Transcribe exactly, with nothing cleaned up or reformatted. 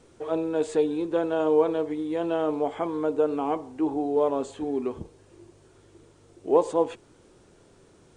وأن سيدنا ونبينا محمدا عبده ورسوله وصف